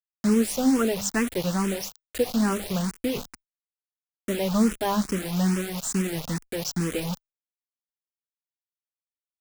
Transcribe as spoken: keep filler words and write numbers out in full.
I was so unexpected it almost took me out of my feet. Then they both laughed in remembering the scene of their first meeting.